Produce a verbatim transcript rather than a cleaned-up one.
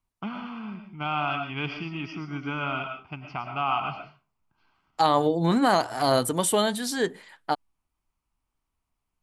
那你的心理素质真的很强大了。啊、我我们嘛，呃，怎么说呢？就是